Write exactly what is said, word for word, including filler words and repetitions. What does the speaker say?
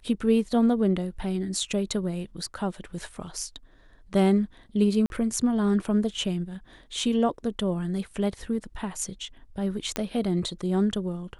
He breathed on the window pane, and straightway it was covered with frost. Then, leading Prince Milan from the chamber, she locked the door, and they fled through the passage by which they had entered the underworld.